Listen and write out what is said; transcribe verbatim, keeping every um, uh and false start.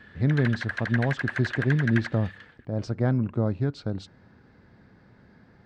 henvendelse fra den norske fiskeriminister, der altså gerne vil gøre Hirtshals